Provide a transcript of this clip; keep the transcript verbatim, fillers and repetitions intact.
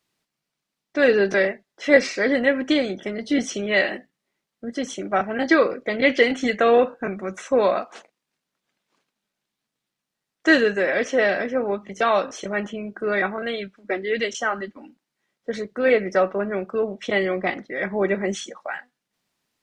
对对对，确实，而且那部电影感觉剧情也不是剧情吧，反正就感觉整体都很不错。对对对，而且而且我比较喜欢听歌，然后那一部感觉有点像那种，就是歌也比较多那种歌舞片那种感觉，然后我就很喜欢。